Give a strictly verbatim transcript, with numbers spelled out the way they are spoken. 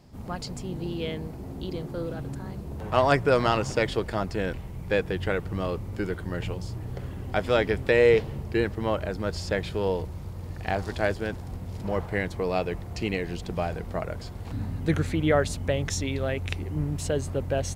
watching T V and eating food all the time. I don't like the amount of sexual content that they try to promote through their commercials. I feel like if they didn't promote as much sexual advertisement, more parents will allow their teenagers to buy their products. The graffiti artist Banksy like says the best